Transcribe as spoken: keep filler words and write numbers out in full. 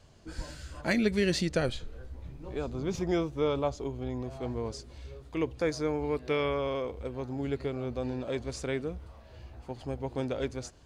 Eindelijk weer eens hier thuis. Ja, dat wist ik niet dat het de laatste overwinning in november was. Klopt, thuis zijn we wat, uh, wat moeilijker dan in de uitwedstrijden. Volgens mij pakken we in de uitwedstrijd